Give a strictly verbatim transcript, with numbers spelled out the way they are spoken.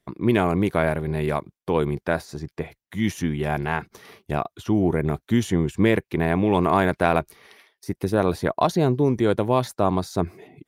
Minä olen Mika Järvinen ja toimin tässä sitten kysyjänä ja suurena kysymysmerkkinä. Ja mulla on aina täällä sitten sellaisia asiantuntijoita vastaamassa